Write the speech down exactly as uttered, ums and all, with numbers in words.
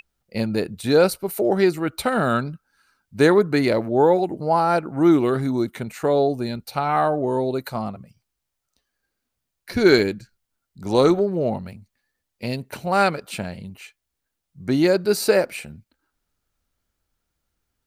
and that just before his return, there would be a worldwide ruler who would control the entire world economy. Could global warming and climate change be a deception